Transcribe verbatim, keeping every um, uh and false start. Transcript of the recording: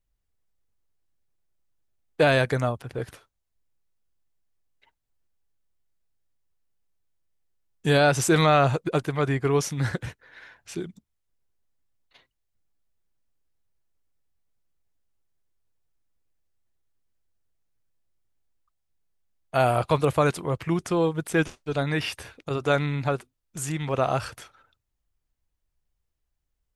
Ja, ja, genau, perfekt. Ja, es ist immer, halt immer die großen. sind- Äh, kommt drauf an, jetzt, ob man Pluto mitzählt oder nicht. Also dann halt sieben oder acht.